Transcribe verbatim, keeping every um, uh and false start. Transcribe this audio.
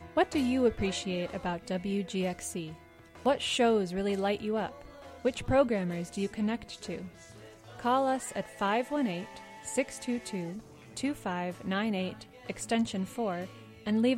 What do you appreciate about W G X C? What shows really light you up? Which programmers do you connect to? Call us at five one eight, six two two, two five nine eight, extension four, and leave